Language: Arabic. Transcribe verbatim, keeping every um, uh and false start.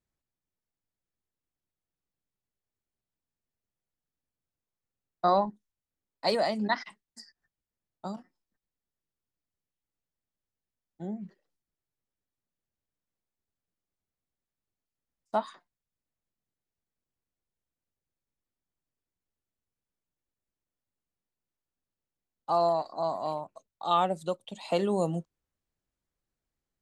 اه، ايوه، اي النحل. اه. مم. صح. اه اه اه اعرف دكتور حلو ممكن.